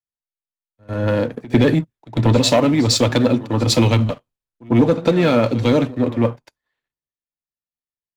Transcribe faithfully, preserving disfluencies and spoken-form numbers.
آه، ابتدائي كنت مدرسة عربي، بس بعد كده نقلت مدرسة لغات بقى، واللغة التانية اتغيّرت من وقت لوقت.